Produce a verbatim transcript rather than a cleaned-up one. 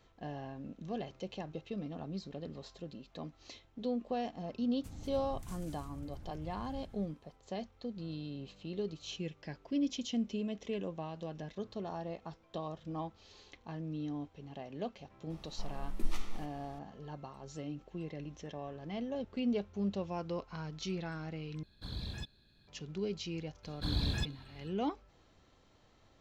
eh, volete che abbia più o meno la misura del vostro dito. Dunque eh, inizio andando a tagliare un pezzetto di filo di circa quindici centimetri e lo vado ad arrotolare attorno al mio pennarello, che appunto sarà eh, la base in cui realizzerò l'anello, e quindi appunto vado a girare il... faccio due giri attorno al pennarello